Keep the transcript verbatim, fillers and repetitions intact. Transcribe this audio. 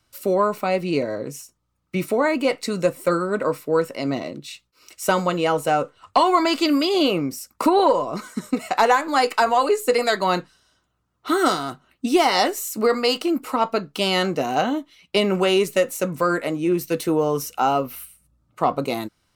four or five years, before I get to the third or fourth image, someone yells out, "Oh, we're making memes. Cool." And I'm like, I'm always sitting there going, huh, yes, we're making propaganda in ways that subvert and use the tools of propaganda.